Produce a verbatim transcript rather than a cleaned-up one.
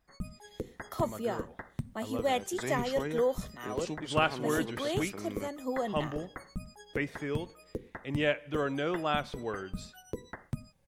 Cofia, mae hi wedi dau'r gloch nawr. These last words are sweet, humble, faith-filled, and yet there are no last words